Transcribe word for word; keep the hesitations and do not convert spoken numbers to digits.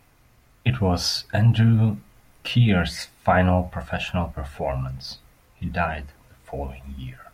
It was Andrew Keir's final professional performance; he died the following year.